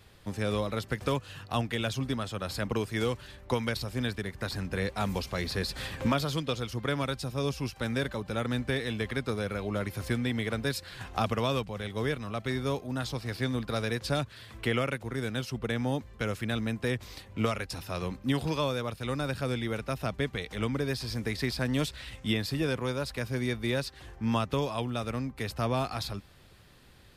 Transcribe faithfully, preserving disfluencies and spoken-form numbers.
Anunciado al respecto, aunque en las últimas horas se han producido conversaciones directas entre ambos países. Más asuntos. El Supremo ha rechazado suspender cautelarmente el decreto de regularización de inmigrantes aprobado por el Gobierno. Lo ha pedido una asociación de ultraderecha que lo ha recurrido en el Supremo, pero finalmente lo ha rechazado. Y un juzgado de Barcelona ha dejado en libertad a Pepe, el hombre de sesenta y seis años y en silla de ruedas que hace diez días mató a un ladrón que estaba asaltando